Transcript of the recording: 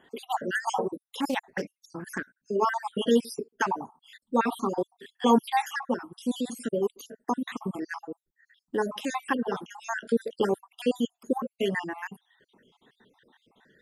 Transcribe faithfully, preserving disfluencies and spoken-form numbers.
ที่แบบว่าเราแค่อยากเป็นเขาค่ะเพราะว่าเราไม่ได้คิดต่อว่าเขาเราแค่คาดหวังที่เขาต้องทำเหมือนเราเราแค่คาดหวังว่าเราที่พูดไปนะ